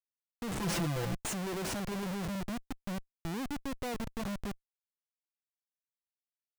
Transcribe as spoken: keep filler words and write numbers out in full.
professionnel. Si vous ressentez le besoin, n'hésitez pas à vous faire un peu